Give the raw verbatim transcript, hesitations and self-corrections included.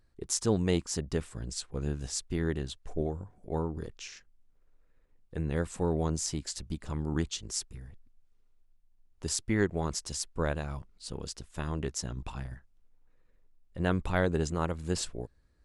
It still makes a difference whether the spirit is poor or rich, and therefore one seeks to become rich in spirit. The spirit wants to spread out so as to found its empire, an empire that is not of this world,